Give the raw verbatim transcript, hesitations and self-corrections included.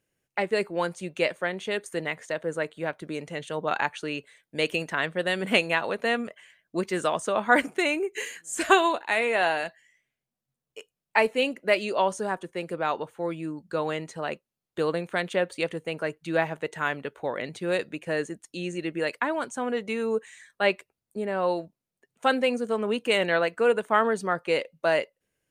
I feel like once you get friendships, the next step is like you have to be intentional about actually making time for them and hanging out with them, which is also a hard thing. So I uh I think that you also have to think about before you go into like building friendships, you have to think like, do I have the time to pour into it? Because it's easy to be like, I want someone to do like, you know, fun things with on the weekend or like go to the farmer's market. But